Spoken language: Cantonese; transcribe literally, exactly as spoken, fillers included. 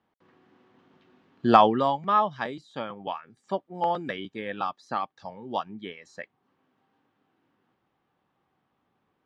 流浪貓喺上環福安里嘅垃圾桶搵野食